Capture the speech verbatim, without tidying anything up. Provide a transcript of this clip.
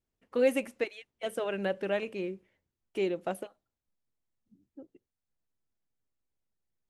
con esa experiencia sobrenatural que, que le pasó.